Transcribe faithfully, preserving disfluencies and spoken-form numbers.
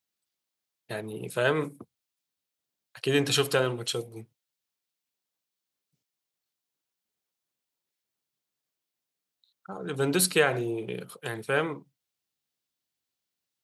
يعني فاهم؟ أكيد أنت شُفت يعني الماتشات دي. آه، ليفاندوسكي يعني خ يعني فاهم؟